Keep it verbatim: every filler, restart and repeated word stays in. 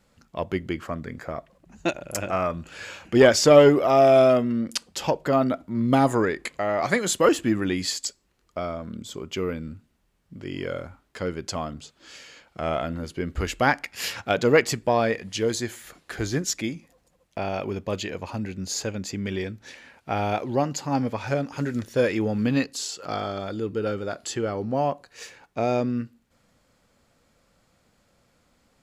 our big, big funding cut. um, but yeah, so um, Top Gun Maverick, uh, I think it was supposed to be released um, sort of during the uh, COVID times uh, and has been pushed back. Uh, directed by Joseph Kosinski uh, with a budget of one hundred seventy million dollars. Uh, runtime of one hundred thirty-one minutes, uh, a little bit over that two hour mark. Um,